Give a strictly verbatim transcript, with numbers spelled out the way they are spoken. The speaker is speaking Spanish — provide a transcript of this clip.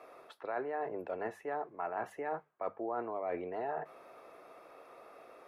Australia, Indonesia, Malasia, Papúa Nueva Guinea